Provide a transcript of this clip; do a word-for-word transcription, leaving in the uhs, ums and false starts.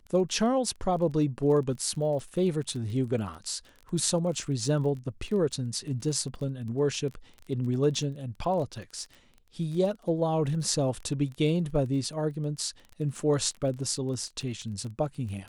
though Charles probably bore but small favor to the Huguenots, who so much resembled the Puritans in discipline and worship, in religion and politics, he yet allowed himself to be gained by these arguments, enforced by the solicitations of Buckingham.